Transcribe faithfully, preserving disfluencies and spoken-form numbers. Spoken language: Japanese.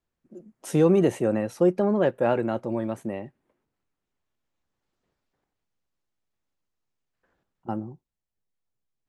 強みですよね。そういったものがやっぱりあるなと思いますね。あの、